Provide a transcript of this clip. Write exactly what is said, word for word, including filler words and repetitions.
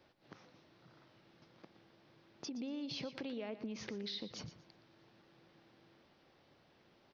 Тебе еще приятней слышать.